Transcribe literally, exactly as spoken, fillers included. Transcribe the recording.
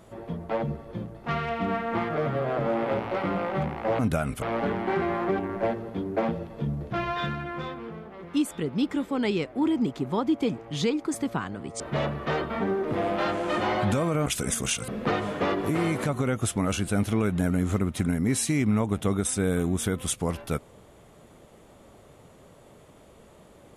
Und dan. Ispred mikrofona je urednik i voditelj Željko Stefanović. Dobro, što vi slušate. I kako rekao smo u našoj centralnoj dnevnoj informativnoj emisiji, mnogo toga se u svetu sporta